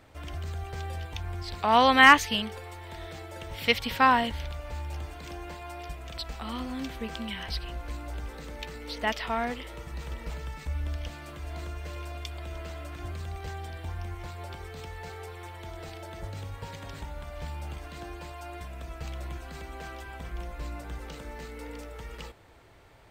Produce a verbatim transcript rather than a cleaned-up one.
That's all I'm asking. fifty-five. That's all I'm freaking asking. So that's hard.